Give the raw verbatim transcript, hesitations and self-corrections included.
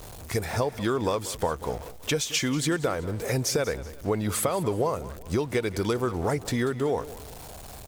can help your love sparkle. Just choose your diamond and setting. When you've found the one, you'll get it delivered right to your door.